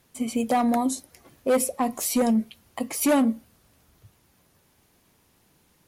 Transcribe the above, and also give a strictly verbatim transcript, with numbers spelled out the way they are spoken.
Necesitamos es acción, acción.